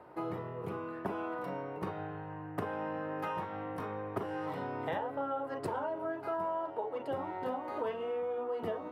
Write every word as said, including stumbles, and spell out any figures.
Half of the time we're gone, but we don't know where, we don't